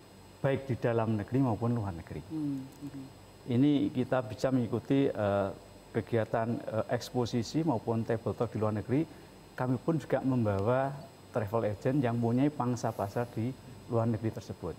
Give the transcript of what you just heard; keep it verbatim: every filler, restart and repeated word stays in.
baik di dalam negeri maupun luar negeri. Hmm. Hmm. Ini kita bisa mengikuti uh, kegiatan uh, eksposisi maupun table talk di luar negeri. Kami pun juga membawa travel agent yang mempunyai pangsa pasar di luar negeri tersebut.